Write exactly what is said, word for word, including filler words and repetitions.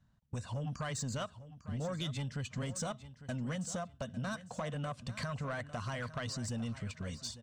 With home prices up, mortgage interest rates up, and rents up, but not quite enough to counteract the higher prices and interest rates.